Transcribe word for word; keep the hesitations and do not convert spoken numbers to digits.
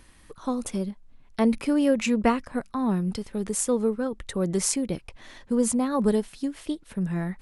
halted, and Kuyo drew back her arm to throw the silver rope toward the Sudic, who was now but a few feet from her,